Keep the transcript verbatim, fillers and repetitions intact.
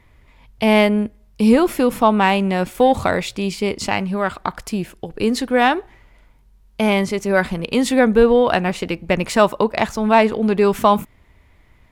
En heel veel van mijn uh, volgers die z- zijn heel erg actief op Instagram. En zitten heel erg in de Instagram-bubbel. En daar zit ik, ben ik zelf ook echt onwijs onderdeel van.